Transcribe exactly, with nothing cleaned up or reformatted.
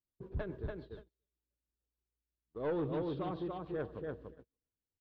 repentance. Though he sought it carefully,